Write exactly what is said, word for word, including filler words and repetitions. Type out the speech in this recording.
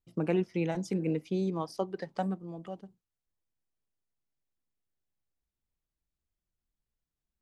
في مجال الفريلانسنج ان في منصات بتهتم بالموضوع ده؟